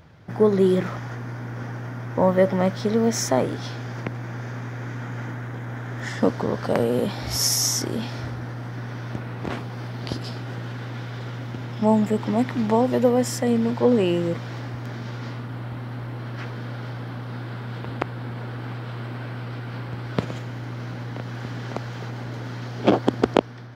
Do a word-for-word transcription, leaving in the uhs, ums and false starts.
Goleiro. Vamos ver como é que ele vai sair. Deixa eu colocar esse aqui. Vamos ver como é que o Bóveda vai sair no goleiro.